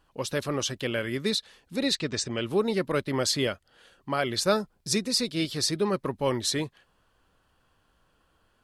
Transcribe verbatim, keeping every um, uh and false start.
Ο Στέφανος Ακελαρίδης βρίσκεται στη Μελβούρνη για προετοιμασία. Μάλιστα, ζήτησε και είχε σύντομη προπόνηση